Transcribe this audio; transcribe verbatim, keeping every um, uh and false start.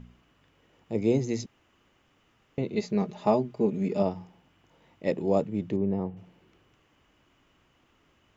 Against this is not how good we are at what we do now.